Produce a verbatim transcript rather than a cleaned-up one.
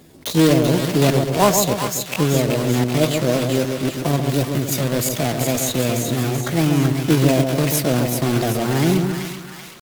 Kijewu wielu osób z Kijewu nadeszło i obietnicy ruskie agresję na Ukrainę i je Ursula von der Leyen